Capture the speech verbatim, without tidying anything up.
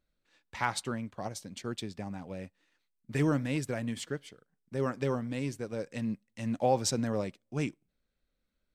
pastoring Protestant churches down that way, they were amazed that I knew Scripture. They were they were amazed that, and and all of a sudden they were like, wait,